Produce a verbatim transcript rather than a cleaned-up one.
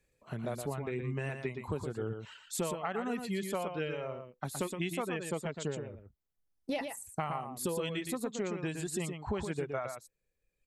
And that's, and that's when they met the Inquisitor. So, so I don't know if you saw the, uh, so you saw the Ahsoka trailer. Yes. Um, so, so in the Ahsoka trailer, there's this Inquisitor that's